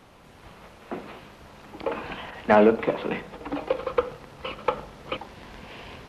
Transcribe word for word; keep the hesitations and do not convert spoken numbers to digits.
Now look carefully.